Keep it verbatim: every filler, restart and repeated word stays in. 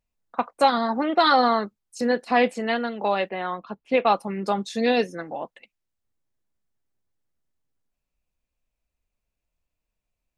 각자 혼자 지내, 잘 지내는 거에 대한 가치가 점점 중요해지는 것 같아.